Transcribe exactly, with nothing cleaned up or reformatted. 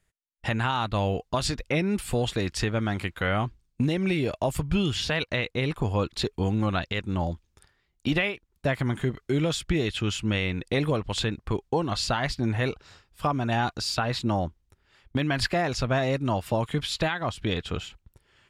Han har dog også et andet forslag til, hvad man kan gøre, nemlig at forbyde salg af alkohol til unge under atten år. I dag der kan man købe øl og spiritus med en alkoholprocent på under seksten komma fem fra man er seksten år. Men man skal altså være atten år for at købe stærkere spiritus.